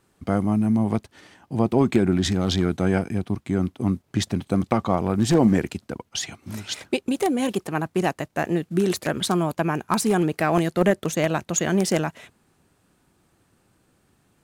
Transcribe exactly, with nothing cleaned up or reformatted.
päin, vaan nämä ovat, ovat oikeudellisia asioita ja, ja Turkki on, on pistänyt tämän taka-alla, niin se on merkittävä asia mielestäni. M- miten merkittävänä pidät, että nyt Billström sanoo tämän asian, mikä on jo todettu siellä tosiaan niin siellä